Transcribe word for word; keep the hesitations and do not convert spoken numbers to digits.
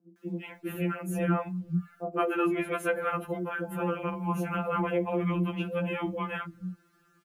A teraz my sme sa krátko poinformovali vlastne na hrávaní, poviem o tom, že to nie je úplne